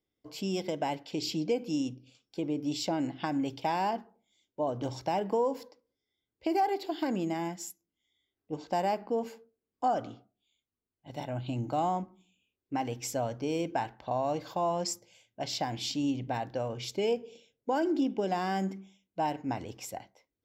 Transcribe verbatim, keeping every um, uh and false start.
تیغ برکشیده دید که به دیشان حمله کرد، با دختر گفت پدر تو همین است؟ دخترک گفت آری. و در آن هنگام ملک زاده بر پای خاست و شمشیر برداشته بانگی بلند بر ملک زد.